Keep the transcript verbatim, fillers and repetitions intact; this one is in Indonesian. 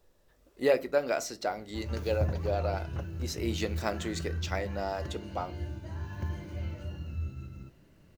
Ya kita nggak secanggih negara-negara East Asian countries kayak China, Jepang.